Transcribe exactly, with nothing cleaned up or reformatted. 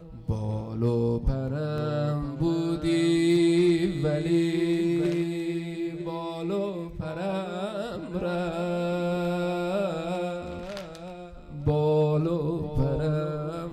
بال و پرم بودی ولی بال و پرم رفت، بال و پرم